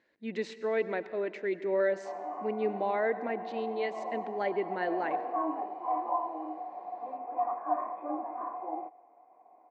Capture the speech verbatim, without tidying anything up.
You destroyed my poetry, Doris, when you marred my genius and blighted my life.